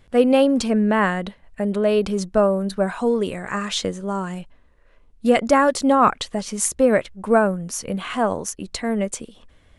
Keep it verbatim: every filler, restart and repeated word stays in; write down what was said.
They named him mad, and laid his bones where holier ashes lie. Yet doubt not that his spirit groans in hell's eternity.